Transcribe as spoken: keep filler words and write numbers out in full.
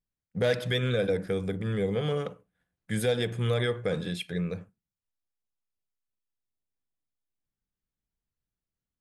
Belki benimle alakalıdır bilmiyorum ama güzel yapımlar yok bence hiçbirinde.